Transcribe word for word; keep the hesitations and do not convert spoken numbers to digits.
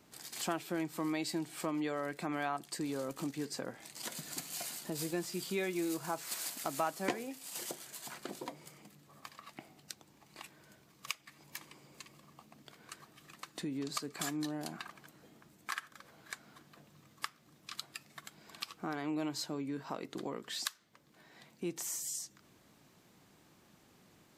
transfer information from your camera to your computer. As you can see here, you have a battery. To use the camera. And I'm gonna show you how it works. It's